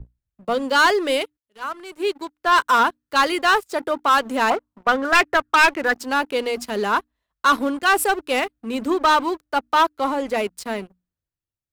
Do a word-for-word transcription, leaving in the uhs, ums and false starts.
बंगालमे रामनिधि गुप्ता आ कालिदास चट्टोपाध्याय बंगला टप्पाक रचना कयने छलाह आ हुनकासभकेँ निधु बाबूक तप्पा कहल जाइत छनि।